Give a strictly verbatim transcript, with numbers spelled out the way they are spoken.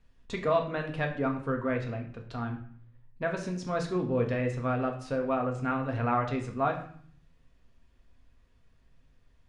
To God, men kept young for a greater length of time. Never since my schoolboy days have I loved so well as now the hilarities of life.